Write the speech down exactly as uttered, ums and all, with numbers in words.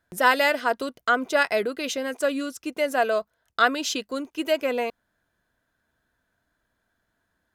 जाल्यार हातूंत आमच्या एडुकेशनाचो यूज कितें जालो, आमी शिकून कितें केलें?